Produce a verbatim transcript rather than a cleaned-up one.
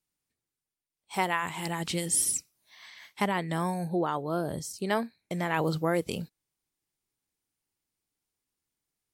had I, had I just, had I known who I was, you know, and that I was worthy.